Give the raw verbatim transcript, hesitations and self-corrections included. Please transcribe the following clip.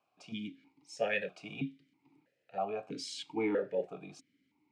t sine of t. Uh, we have to square both of these.